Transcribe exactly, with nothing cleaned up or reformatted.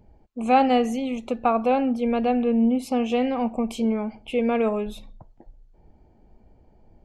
Va, Nasie, je te pardonne, dit madame de Nucingen en continuant, tu es malheureuse.